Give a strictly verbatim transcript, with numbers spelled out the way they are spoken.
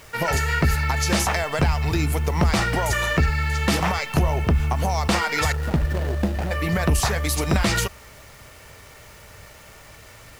Vote. I just air it out and leave with the mic broke. Your micro, I'm hard body like heavy metal Chevys with nitro.